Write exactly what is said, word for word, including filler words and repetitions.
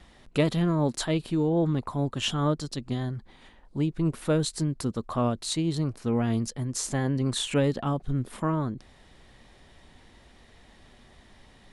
Get in, I'll take you all, Mikolka shouted again, leaping first into the cart, seizing the reins, and standing straight up in front.